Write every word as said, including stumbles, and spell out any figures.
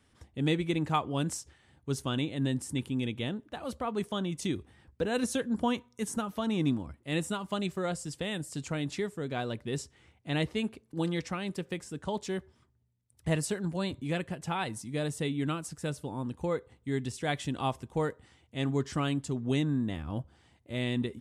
And maybe getting caught once was funny and then sneaking it again, that was probably funny too. But at a certain point, it's not funny anymore. And it's not funny for us as fans to try and cheer for a guy like this. And I think when you're trying to fix the culture, at a certain point, you got to cut ties. You got to say you're not successful on the court. You're a distraction off the court. And we're trying to win now. And